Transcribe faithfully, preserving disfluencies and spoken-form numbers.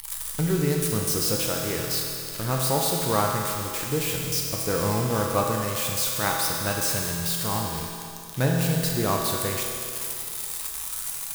Under the influence of such ideas, perhaps also deriving from the traditions of their own or of other nations' scraps of medicine and astronomy, men came to the observation